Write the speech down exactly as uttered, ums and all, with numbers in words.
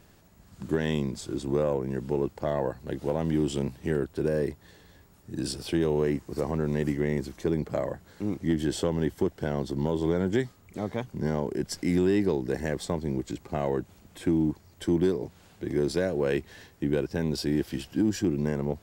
grains as well in your bullet power. Like what I'm using here today is a three oh eight with one hundred eighty grains of killing power. Mm. It gives you so many foot-pounds of muzzle energy. Okay. Now, it's illegal to have something which is powered too, too little, because that way you've got a tendency, if you do shoot an animal,